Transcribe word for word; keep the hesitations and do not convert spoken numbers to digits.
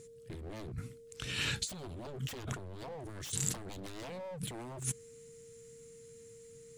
Amen. So, Luke chapter one, verse thirty-nine through